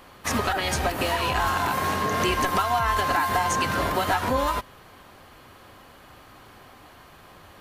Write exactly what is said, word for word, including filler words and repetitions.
Bukan hanya sebagai uh, di terbawah atau teratas gitu. Buat aku